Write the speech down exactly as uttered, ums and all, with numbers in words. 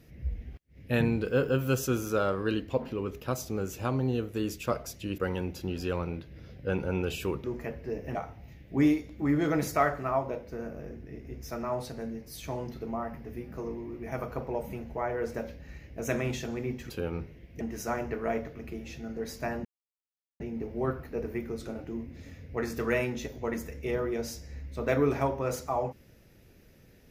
And if this is uh, really popular with customers, how many of these trucks do you bring into New Zealand in, in the short? Look at the, and we we were going to start now that uh, it's announced and it's shown to the market, the vehicle. We have a couple of inquiries that, as I mentioned, we need to Term. design the right application, understand the work that the vehicle is going to do, what is the range, what is the areas, so that will help us out